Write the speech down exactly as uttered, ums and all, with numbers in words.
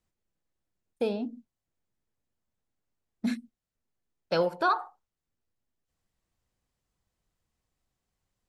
Sí. ¿Te gustó?